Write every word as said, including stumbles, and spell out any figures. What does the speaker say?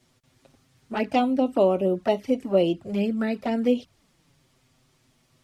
Mae ganddo fo rywbeth i ddweud, neu mae ganddi?